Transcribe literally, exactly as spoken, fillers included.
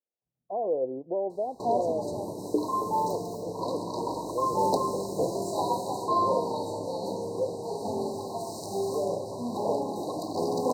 Alrighty, well that's uh...